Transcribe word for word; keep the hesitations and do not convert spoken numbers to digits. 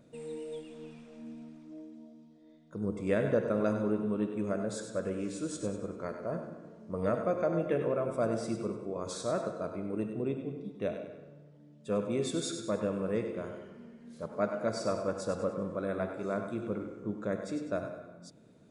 Kemudian datanglah murid-murid Yohanes kepada Yesus dan berkata, "Mengapa kami dan orang Farisi berpuasa tetapi murid-muridmu tidak?" Jawab Yesus kepada mereka, "Dapatkah sahabat-sahabat mempelai laki-laki berduka cita